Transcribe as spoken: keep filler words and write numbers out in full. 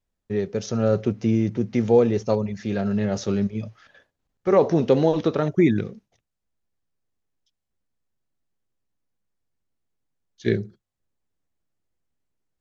le persone da tutti, tutti i voli e stavano in fila, non era solo il mio. Però appunto molto tranquillo. Sì.